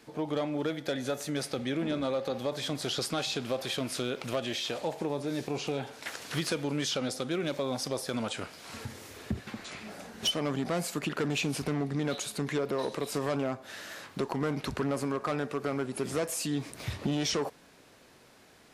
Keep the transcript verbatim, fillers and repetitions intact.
Programu rewitalizacji miasta Bierunia na lata dwa tysiące szesnaście do dwa tysiące dwudziestego. O wprowadzenie proszę wiceburmistrza miasta Bierunia, pana Sebastiana Maciułę. Szanowni Państwo, kilka miesięcy temu gmina przystąpiła do opracowania dokumentu pod nazwą Lokalny Program Rewitalizacji. Niniejszą